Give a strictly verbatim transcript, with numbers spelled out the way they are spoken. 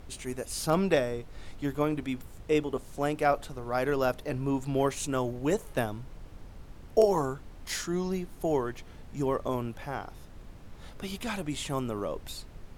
industry that someday you're going to be able to flank out to the right or left and move more snow with them, or truly forge your own path. But you got to be shown the ropes.